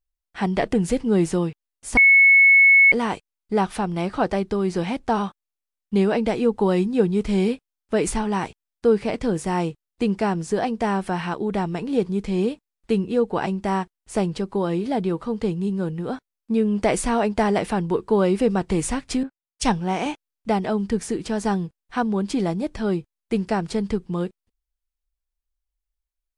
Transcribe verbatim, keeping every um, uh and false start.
Hắn đã từng giết người rồi. Sao lại? Lạc Phàm né khỏi tay tôi rồi hét to. Nếu anh đã yêu cô ấy nhiều như thế, vậy sao lại? Tôi khẽ thở dài, tình cảm giữa anh ta và Hà U Đàm mãnh liệt như thế, tình yêu của anh ta dành cho cô ấy là điều không thể nghi ngờ nữa. Nhưng tại sao anh ta lại phản bội cô ấy về mặt thể xác chứ? Chẳng lẽ đàn ông thực sự cho rằng ham muốn chỉ là nhất thời, tình cảm chân thực mới